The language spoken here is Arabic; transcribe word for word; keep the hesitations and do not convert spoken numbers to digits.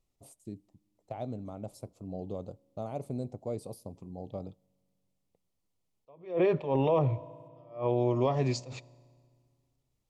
تتعامل مع نفسك في الموضوع ده؟ انا عارف ان انت كويس اصلا في الموضوع ده. طب يا ريت والله، او الواحد يستفيد.